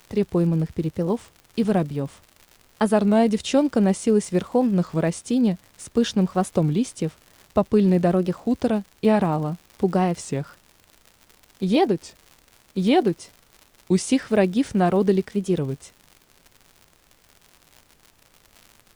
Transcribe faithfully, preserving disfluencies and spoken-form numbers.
три пойманных перепелов и воробьев. Озорная девчонка носилась верхом на хворостине с пышным хвостом листьев по пыльной дороге хутора и орала, пугая всех. «Едуть! Едуть! Усіх врагів народа ликвидировать!»